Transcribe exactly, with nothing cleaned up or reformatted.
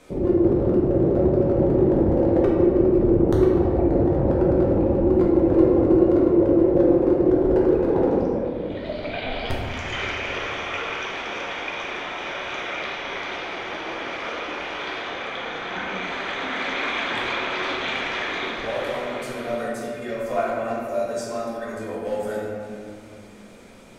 Welcome to another T P O Flat month. Uh, this month we're going to do a woven